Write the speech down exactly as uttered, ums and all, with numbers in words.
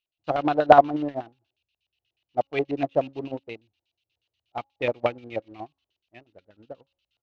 Saka malalaman nyo yan na pwede na siyang bunutin after one year, no? Ayan, gaganda, oh.